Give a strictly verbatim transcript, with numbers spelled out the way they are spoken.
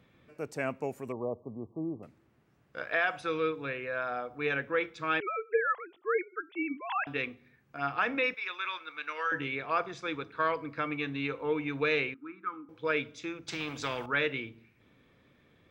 the tempo for the rest of your season. Uh, absolutely. Uh, we had a great time out there. It was great for team bonding. Uh, I may be a little in the minority. Obviously, with Carleton coming in the O U A, we don't play two teams already.